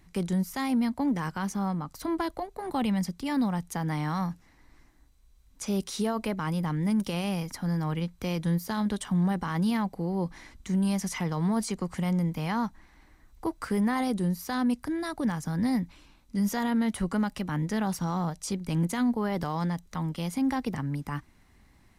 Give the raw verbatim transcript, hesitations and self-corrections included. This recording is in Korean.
눈 쌓이면 꼭 나가서 막 손발 꽁꽁거리면서 뛰어놀았잖아요. 제 기억에 많이 남는 게 저는 어릴 때 눈싸움도 정말 많이 하고 눈 위에서 잘 넘어지고 그랬는데요. 꼭 그날의 눈싸움이 끝나고 나서는 눈사람을 조그맣게 만들어서 집 냉장고에 넣어놨던 게 생각이 납니다.